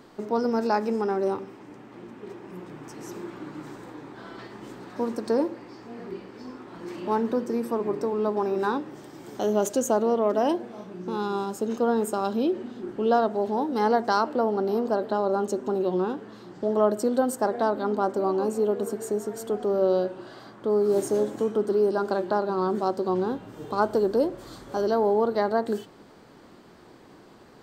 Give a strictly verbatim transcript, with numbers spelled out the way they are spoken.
எப்பொழுது மாதிரி லாகின் பண்ண வேண்டியதான். கொடுத்துட்டு ஒன் டூ த்ரீ ஃபோர் கொடுத்து உள்ளே போனீங்கன்னா அது ஃபஸ்ட்டு சர்வரோட சின்க்ரோனைஸ் ஆகி உள்ளார போகும். மேலே டாப்பில் உங்கள் நேம் கரெக்டாக வருதான்னு செக் பண்ணிக்கோங்க. உங்களோட சில்ட்ரன்ஸ் கரெக்டாக இருக்கான்னு பார்த்துக்கோங்க. Zero to six six to two two years two to three இதெல்லாம் கரெக்டாக இருக்காங்களான்னு பார்த்துக்கோங்க. பார்த்துக்கிட்டு அதில் ஒவ்வொரு கேட்டராக கிளிக்